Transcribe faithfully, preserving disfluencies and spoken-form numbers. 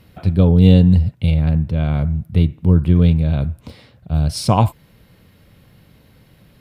to go in, and um, they were doing a, a soft